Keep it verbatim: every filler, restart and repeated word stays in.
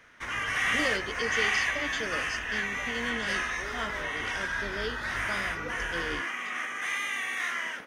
Wood is a specialist in Canaanite pottery of the Late Bronze Age.